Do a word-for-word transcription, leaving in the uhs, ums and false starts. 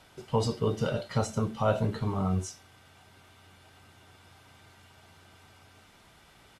It's possible to add custom Python commands.